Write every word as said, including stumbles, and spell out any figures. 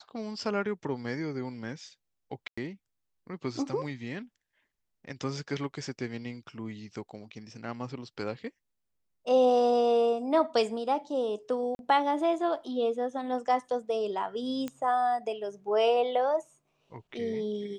como un salario promedio de un mes. Ok. Uy, pues está Ujú. muy bien. Entonces, ¿qué es lo que se te viene incluido? Como quien dice, nada más el hospedaje. Eh, no, pues mira que tú pagas eso y esos son los gastos de la visa, de los vuelos Ok.